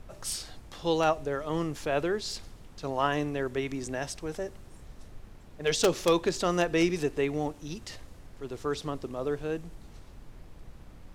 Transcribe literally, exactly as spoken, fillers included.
ducks pull out their own feathers to line their baby's nest with it. And they're so focused on that baby that they won't eat for the first month of motherhood.